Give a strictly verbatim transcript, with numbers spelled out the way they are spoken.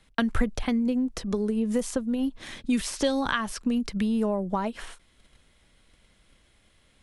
on pretending to believe this of me? You still ask me to be your wife?